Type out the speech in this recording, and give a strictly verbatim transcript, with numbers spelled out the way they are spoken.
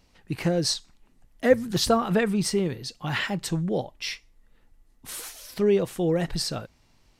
because every, the start of every series, I had to watch three or four episodes